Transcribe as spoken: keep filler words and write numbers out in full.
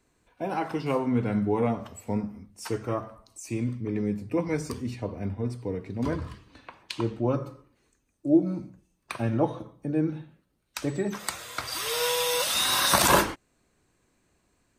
Ein Akkuschrauber mit einem Bohrer von ca. zehn Millimeter Durchmesser. Ich habe einen Holzbohrer genommen. Ihr bohrt oben ein Loch in den Deckel.